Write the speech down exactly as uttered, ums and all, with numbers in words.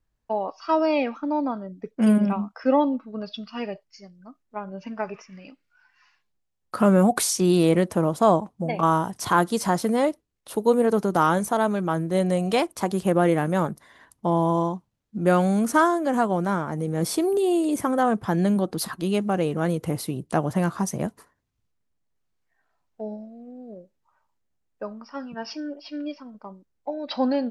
어, 사회에 환원하는 느낌이라 음, 그런 부분에서 좀 차이가 있지 않나? 라는 생각이 드네요. 그러면 혹시 예를 들어서 네. 뭔가 자기 자신을 조금이라도 더 나은 사람을 만드는 게 자기 개발이라면, 어, 명상을 하거나 아니면 심리 상담을 받는 것도 자기 개발의 일환이 될 수 있다고 생각하세요? 오, 명상이나 심, 심리 상담. 어, 저는